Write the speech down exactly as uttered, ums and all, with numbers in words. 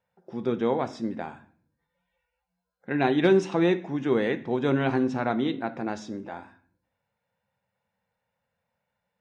굳어져 왔습니다. 그러나 이런 사회 구조에 도전을 한 사람이 나타났습니다.